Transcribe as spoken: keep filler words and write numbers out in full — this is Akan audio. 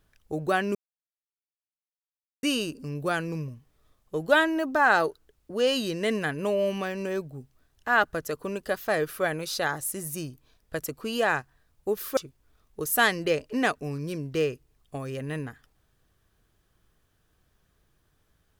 Ogua no dii ngua no mu. Oguani ba a woeyi ne na nneɛma no egu a pataku no kafa a efura no hyɛɛ ase dzii pataku yi a ofura osiandɛ na onnyim dɛ ɔyɛ ne na.